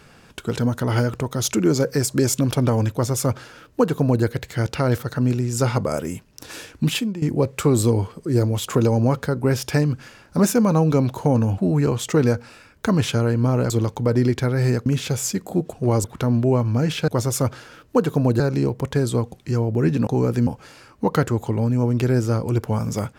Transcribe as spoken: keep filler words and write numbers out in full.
Tukiletea makala haya kutoka studio za S B S na mtandaoni kwa sasa, moja kwa moja katika taarifa kamili za habari. Mshindi wa tuzo ya Australia wa mwaka Grace Tame amesema anaunga mkono huu ya Australia kama ishara imara ya kubadili tarehe ya misha siku kwa kutambua maisha kwa sasa moja kwa moja yaliyopotezwa ya Aboriginal kuadhimisha wakati wa koloni wa Uingereza ulipoanza.